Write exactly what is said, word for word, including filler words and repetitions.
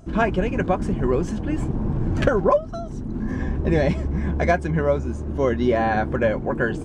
Hi, can I get a box of Hiroses, please? Hiroses? Anyway, I got some Hiroses for the uh, for the workers.